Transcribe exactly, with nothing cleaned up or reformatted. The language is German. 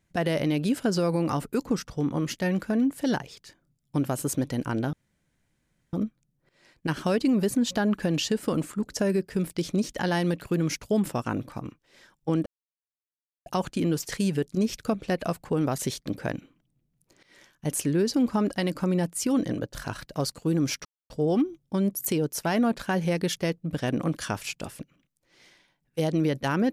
Bei der Energieversorgung auf Ökostrom umstellen können? Vielleicht. Und was ist mit den anderen? Nach heutigem Wissensstand können Schiffe und Flugzeuge künftig nicht allein mit grünem Strom vorankommen. Und auch die Industrie wird nicht komplett auf Kohlen verzichten können. Als Lösung kommt eine Kombination in Betracht aus grünem Strom und C O zwei neutral hergestellten Brenn- und Kraftstoffen. Werden wir damit